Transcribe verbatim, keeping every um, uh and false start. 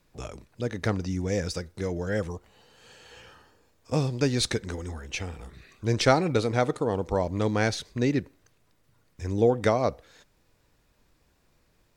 though. They could come to the U S, they could go wherever. Um, they just couldn't go anywhere in China. And China doesn't have a corona problem, no mask needed. And Lord God,